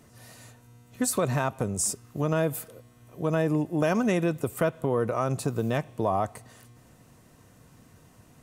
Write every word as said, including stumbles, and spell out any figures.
Here's what happens. When, I've, when I laminated the fretboard onto the neck block,